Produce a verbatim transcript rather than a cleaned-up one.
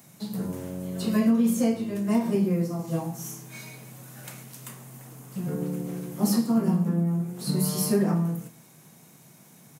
Tu me nourrissais d'une merveilleuse ambiance. En ce temps-là, ceci, cela.